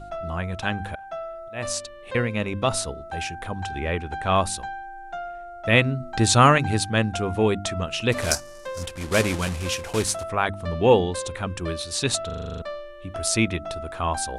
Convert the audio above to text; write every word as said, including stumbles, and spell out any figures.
lying at anchor, lest, hearing any bustle, they should come to the aid of the castle. Then, desiring his men to avoid too much liquor, and to be ready when he should hoist the flag from the walls to come to his assistance, he proceeded to the castle.